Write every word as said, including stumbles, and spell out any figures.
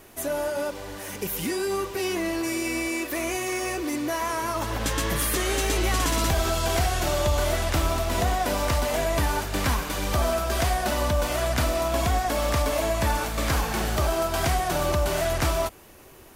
If you believe in me now, sing out.